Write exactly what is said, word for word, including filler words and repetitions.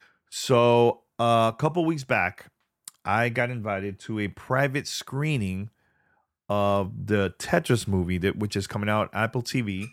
So uh, a couple weeks back, I got invited to a private screening of the Tetris movie, that which is coming out on Apple T V.